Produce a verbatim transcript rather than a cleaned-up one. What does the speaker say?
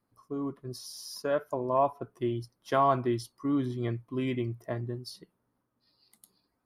include encephalopathy, jaundice, bruising and bleeding tendency.